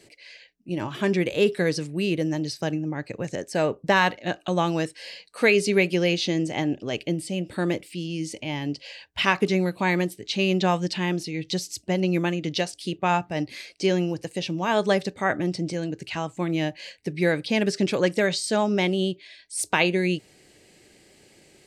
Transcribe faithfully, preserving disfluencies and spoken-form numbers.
you know, one hundred acres of weed and then just flooding the market with it. So that, uh, along with crazy regulations and like insane permit fees and packaging requirements that change all the time. So you're just spending your money to just keep up, and dealing with the Fish and Wildlife Department and dealing with the California, the Bureau of Cannabis Control. Like there are so many spidery